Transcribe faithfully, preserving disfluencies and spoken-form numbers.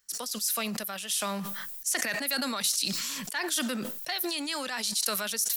sposób swoim towarzyszom sekretne wiadomości, tak żeby pewnie nie urazić towarzystwa